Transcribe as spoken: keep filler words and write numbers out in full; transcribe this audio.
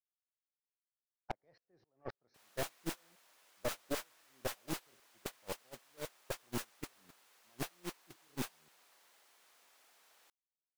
Aquesta és la nostra sentència del qual s'anirà un certificat al poble de formació, manant i firmant.